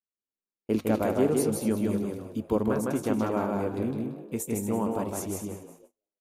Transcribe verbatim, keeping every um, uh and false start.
El caballero sintió miedo, y por más que llamaba a Merlín, este no aparecía.